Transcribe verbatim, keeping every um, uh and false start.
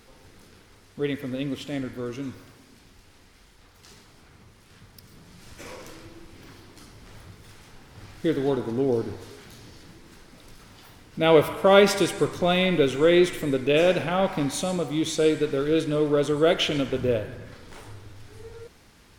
Reading from the English Standard Version. Hear the word of the Lord. Now, if Christ is proclaimed as raised from the dead, how can some of you say that there is no resurrection of the dead?